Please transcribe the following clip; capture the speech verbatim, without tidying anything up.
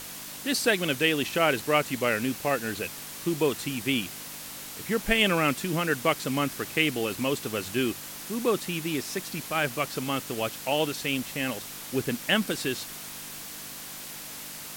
This segment of Daily Shot is brought to you by our new partners at Fubo T V. If you're paying around two hundred bucks a month for cable, as most of us do, Fubo T V is sixty-five bucks a month to watch all the same channels with an emphasis